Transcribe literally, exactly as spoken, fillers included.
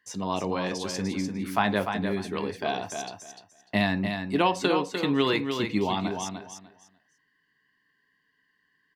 in a lot of ways, just in that you, you find out the news really fast. And, and it also, it also can really can really keep you keep honest. You honest.